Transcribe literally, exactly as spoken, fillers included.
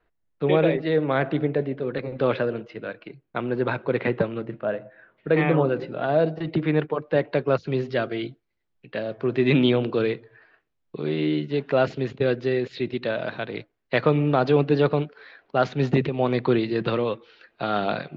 তোমার সেটাই। যে মা টিফিনটা দিত ওটা কিন্তু অসাধারণ ছিল আর কি। আমরা যে ভাগ করে খাইতাম নদীর পাড়ে, ওটা হ্যাঁ কিন্তু মজা বন্ধু। ছিল। আর যে টিফিনের পর তো একটা ক্লাস মিস যাবেই, এটা প্রতিদিন নিয়ম করে। ওই যে ক্লাস মিস দেওয়ার যে স্মৃতিটা, আরে এখন মাঝে মধ্যে যখন ক্লাস মিস দিতে মনে করি, যে ধরো আহ